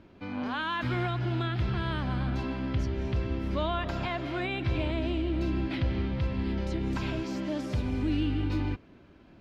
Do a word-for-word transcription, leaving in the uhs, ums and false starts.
I broke my heart for every game to taste the sweet.